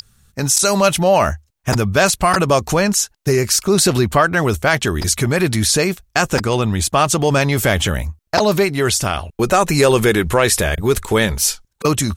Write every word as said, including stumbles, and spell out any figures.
and so much more. And the best part about Quince, they exclusively partner with factories committed to safe, ethical, and responsible manufacturing. Elevate your style without the elevated price tag with Quince. Go to